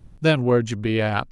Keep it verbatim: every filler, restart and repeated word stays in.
then where'd you be at?